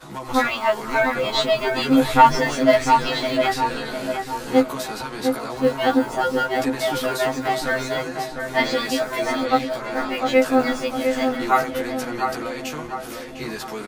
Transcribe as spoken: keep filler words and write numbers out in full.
Corey has apparently initiated the process of execution against una cosa sabes, cada uno tiene sus responsabilidades. Al final, para el primer entrenamiento lo ha hecho y después